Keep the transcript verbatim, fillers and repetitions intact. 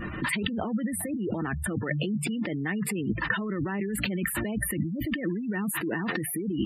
Taking over the city on October eighteenth and nineteenth, Coda riders can expect significant reroutes throughout the city.